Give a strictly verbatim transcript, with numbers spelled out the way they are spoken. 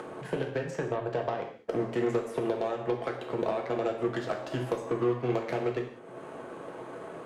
Philipp Wenzel war mit dabei. Im Gegensatz zum normalen Blockpraktikum A kann man halt wirklich aktiv was bewirken. Man kann mit den